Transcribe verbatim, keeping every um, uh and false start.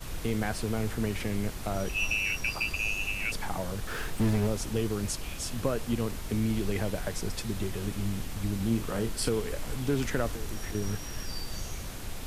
a massive amount of information, uh, its power, using less labor and space, but you don't immediately have access to the data that you, you would need, right? So there's a trade-off there if you're